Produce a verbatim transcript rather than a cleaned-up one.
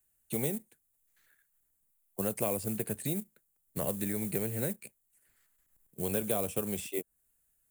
يومين، ونطلع على سانت كاترين، نقضي اليوم الجميل هناك، ونرجع على شرم الشيخ.